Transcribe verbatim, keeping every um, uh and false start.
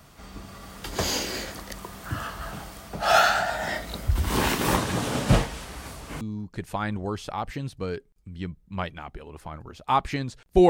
You could find worse options, but you might not be able to find worse options for